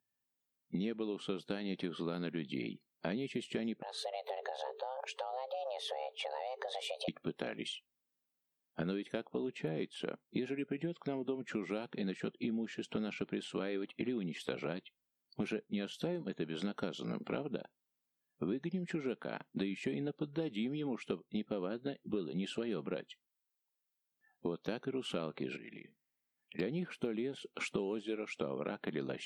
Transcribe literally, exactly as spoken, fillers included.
Не было у создания этих зла на людей, а нечистью они нассали только за то, что владение свое человека защитить пытались. Оно ведь как получается, ежели придет к нам в дом чужак и начнет имущество наше присваивать или уничтожать, мы же не оставим это безнаказанным, правда? Выгоним чужака, да еще и наподдадим ему, чтоб неповадно было не свое брать. Вот так и русалки жили. Для них что лес, что озеро, что овраг или лощина